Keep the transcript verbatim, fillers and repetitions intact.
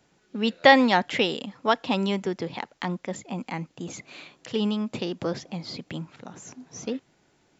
Return your tray. What can you do to help uncles and aunties cleaning tables and sweeping floors? See?